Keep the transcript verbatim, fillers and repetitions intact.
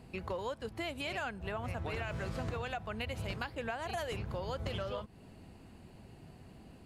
El cogote, ¿ustedes vieron? Le vamos a pedir a la producción que vuelva a poner esa imagen. Lo agarra del cogote, lo domina.